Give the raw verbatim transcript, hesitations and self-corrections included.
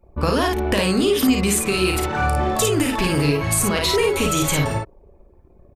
Шоколад та ніжний бісквіт. Кіндер Пінгві. Смачненько дітям.